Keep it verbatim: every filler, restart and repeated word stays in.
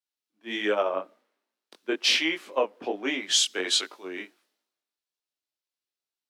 the uh, the chief of police basically